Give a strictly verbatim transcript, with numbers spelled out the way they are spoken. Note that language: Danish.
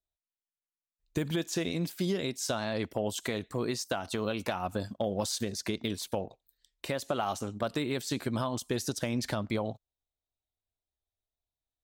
Det blev til en fire et sejr i Portugal på Estádio Algarve over svenske Elfsborg. Kasper Larsen, var det F C Københavns bedste træningskamp i år?